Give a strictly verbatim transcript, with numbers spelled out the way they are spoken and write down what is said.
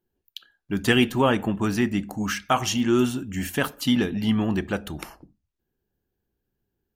Le territoire est composé des couches argileuses du fertile limon des plateaux.